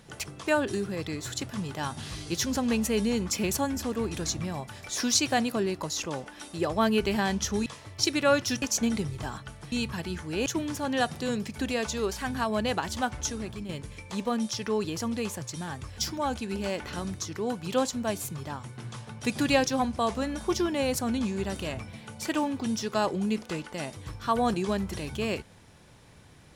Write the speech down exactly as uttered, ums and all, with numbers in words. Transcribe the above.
특별의회를 소집합니다. 이 충성 맹세는 재선서로 이뤄지며 수시간이 걸릴 것으로 이 여왕에 대한 조의 십일월 주에 진행됩니다. 이 발의 후에 총선을 앞둔 빅토리아주 상하원의 마지막 주 회기는 이번 주로 예정돼 있었지만 추모하기 위해 다음 주로 미뤄진 바 있습니다. 빅토리아주 헌법은 호주 내에서는 유일하게 새로운 군주가 옹립될 때 하원 의원들에게